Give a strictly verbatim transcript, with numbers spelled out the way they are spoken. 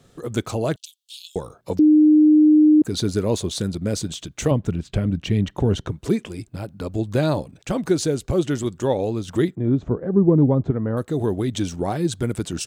of the collective power of says it also sends a message to Trump that it's time to change course completely, not double down. Trumka says Posner's withdrawal is great news for everyone who wants an America where wages rise, benefits are